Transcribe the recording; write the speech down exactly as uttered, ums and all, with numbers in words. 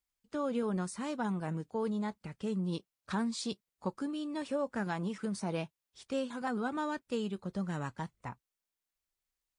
大統領の裁判が無効になった件に関し、国民の評価が二分され、否定派が上回っていることが分かった。